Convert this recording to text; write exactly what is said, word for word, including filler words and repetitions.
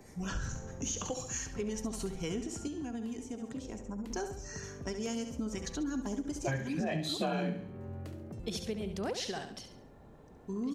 Ich auch. Bei mir ist noch so hell deswegen, weil bei mir ist ja wirklich erst nachmittags, weil wir ja jetzt nur sechs Stunden haben, weil du bist ja in Deutschland. Ich bin in Deutschland. Uh.